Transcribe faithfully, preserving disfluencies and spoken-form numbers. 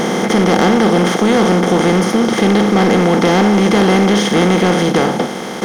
In den anderen, früheren Provinzen findet man im modernen Niederländisch weniger wieder.